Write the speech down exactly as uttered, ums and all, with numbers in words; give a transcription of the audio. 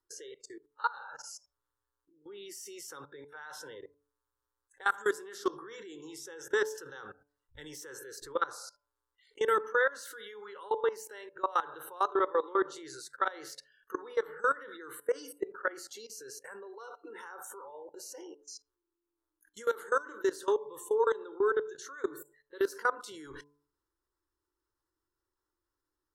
say to us, we see something fascinating. After his initial greeting, he says this to them, and he says this to us. In our prayers for you, we always thank God, the Father of our Lord Jesus Christ, for we have heard of your faith in Christ Jesus and the love you have for all the saints. You have heard of this hope before in the word of the truth that has come to you.